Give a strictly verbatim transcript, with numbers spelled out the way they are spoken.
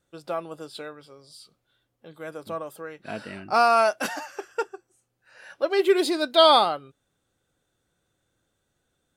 was done with his services in Grand Theft Auto three. God damn it. Uh, let me introduce you to Dawn.